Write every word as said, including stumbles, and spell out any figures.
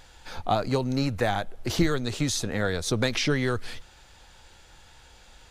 Uh, you'll need that here in the Houston area. So make sure you're